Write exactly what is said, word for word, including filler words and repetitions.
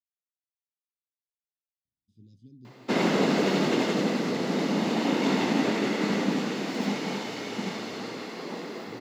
في الأفلام بتاعته